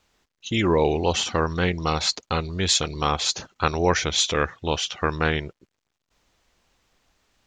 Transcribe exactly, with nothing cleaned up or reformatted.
"Hero" lost her mainmast and mizzenmast, and "Worcester" lost her main.